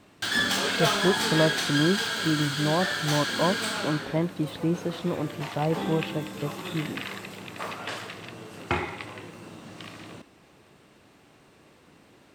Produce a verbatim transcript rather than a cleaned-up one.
Der Fluss verläuft zunächst gegen Nord-Nordost und trennt die Schlesischen und die Saybuscher des Südens.